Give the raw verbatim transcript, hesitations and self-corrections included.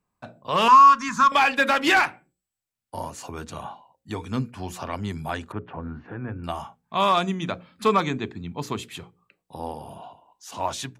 어디서 말대답이야? 아, 사회자, 여기는 두 사람이 마이크 전세 냈나? 아, 아닙니다. 전학연 대표님, 어서 오십시오. 어, 사십